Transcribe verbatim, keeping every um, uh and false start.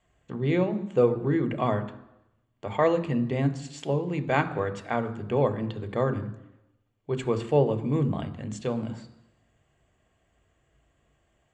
The real, though rude art. The harlequin danced slowly backwards out of the door into the garden, which was full of moonlight and stillness.